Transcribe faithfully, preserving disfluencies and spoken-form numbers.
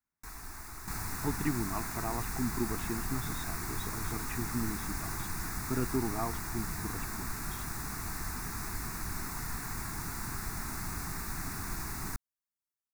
El Tribunal farà les comprovacions necessàries als arxius municipals per atorgar els punts corresponents.